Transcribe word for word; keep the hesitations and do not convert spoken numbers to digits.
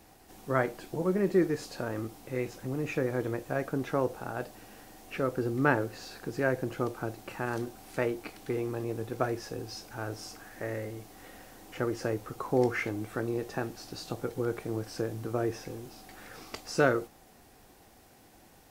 Right, what we're going to do this time is I'm going to show you how to make the eye control pad show up as a mouse, because the eye control pad can fake being many other devices as a, shall we say, precaution for any attempts to stop it working with certain devices. So